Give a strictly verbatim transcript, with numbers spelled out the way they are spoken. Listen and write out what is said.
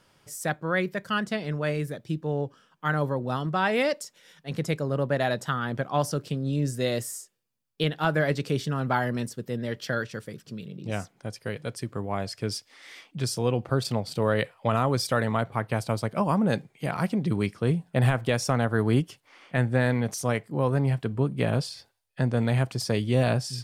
separate the content in ways that people aren't overwhelmed by it and can take a little bit at a time, but also can use this in other educational environments within their church or faith communities. Yeah, that's great. That's super wise. Because just a little personal story, when I was starting my podcast, I was like, oh, I'm going to, yeah, I can do weekly and have guests on every week. And then it's like, well, then you have to book guests and then they have to say yes.